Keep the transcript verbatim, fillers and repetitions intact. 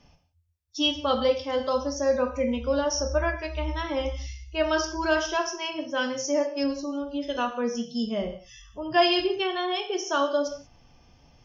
Chief public health officer doctor Nicholas सपरर का कहना है कि मज़कूरा शख्स ने हिफ़्ज़ान सेहत के उसूलों की खिलाफ वर्जी की है। उनका यह भी कहना है कि साउथ